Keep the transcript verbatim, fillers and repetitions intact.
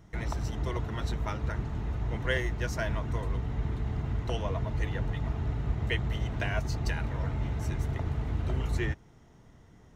Necesito lo que me hace falta. Compré, ya saben, ¿no? Todo, toda la materia prima. Pepitas, chicharrones, este, dulces.